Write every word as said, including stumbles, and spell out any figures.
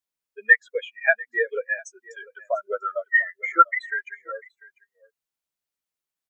the next question you have to be able to answer to define whether or not you should be stretching or